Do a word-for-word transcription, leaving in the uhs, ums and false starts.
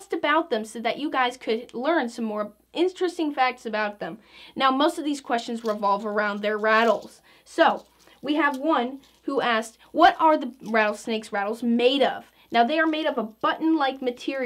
about them so that you guys could learn some more interesting facts about them. Now, most of these questions revolve around their rattles. So, we have one who asked, what are the rattlesnake's rattles made of? Now, they are made of a button-like material.